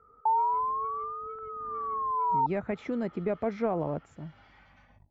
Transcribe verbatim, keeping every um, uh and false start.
Я хочу на тебя пожаловаться.